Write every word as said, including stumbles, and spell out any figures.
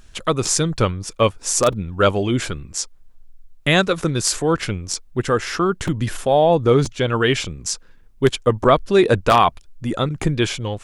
which are the symptoms of sudden revolutions, and of the misfortunes which are sure to befall those generations which abruptly adopt the unconditional